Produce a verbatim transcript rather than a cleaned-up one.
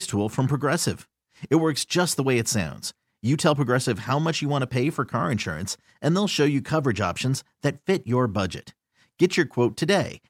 tool from Progressive. It works just the way it sounds. You tell Progressive how much you want to pay for car insurance, and they'll show you coverage options that fit your budget. Get your quote today